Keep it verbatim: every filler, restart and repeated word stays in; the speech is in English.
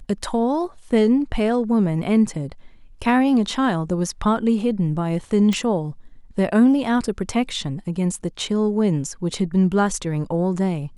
A tall, thin, pale woman entered, carrying a child that was partly hidden by a thin shawl, their only outer protection against the chill winds which had been blustering all day.